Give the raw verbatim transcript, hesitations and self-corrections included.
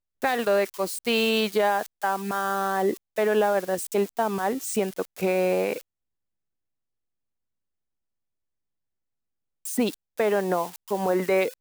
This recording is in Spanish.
caldo de costilla, tamal, pero la verdad es que el tamal siento que sí, pero no, como el de